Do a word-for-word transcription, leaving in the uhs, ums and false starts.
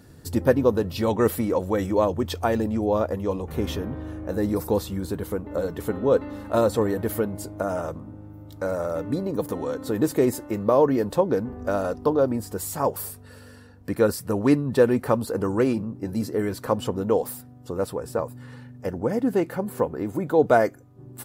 depending on the geography of where you are, which island you are and your location, and then you of course use a different uh, different word, uh, sorry, a different um, uh, meaning of the word. So in this case, in Maori and Tongan, uh, Tonga means the south, because the wind generally comes and the rain in these areas comes from the north. So that's why it's south. And where do they come from? If we go back